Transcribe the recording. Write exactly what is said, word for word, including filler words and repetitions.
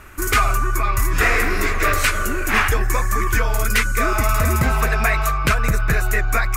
Yeah, niggas, we don't fuck with your niggas. Move for the mic, no niggas better step back.